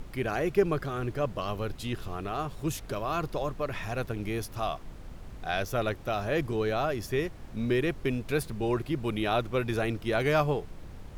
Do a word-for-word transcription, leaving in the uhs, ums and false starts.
किराए के मकान का बावर्ची खाना खुशगवार तौर पर हैरत अंगेज था। ऐसा लगता है गोया इसे मेरे पिंटरेस्ट बोर्ड की बुनियाद पर डिज़ाइन किया गया हो।